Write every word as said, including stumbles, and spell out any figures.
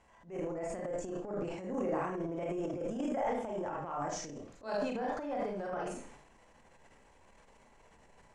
بمناسبة قرب حلول العام الميلادي الجديد ألفين وأربعة وعشرين. وفي برقية الرئيس